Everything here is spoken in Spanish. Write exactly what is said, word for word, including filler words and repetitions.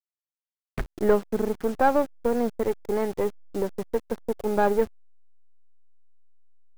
Los resultados suelen ser excelentes y los efectos secundarios